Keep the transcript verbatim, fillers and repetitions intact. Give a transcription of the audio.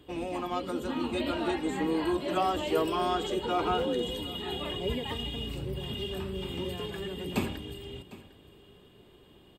ओम नमः कलशं के कंठे विष्णु रुद्राश्यमाशितः।